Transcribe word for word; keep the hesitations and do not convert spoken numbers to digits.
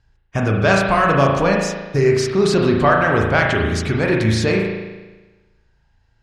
And the best part about Quince, they exclusively partner with factories committed to safe,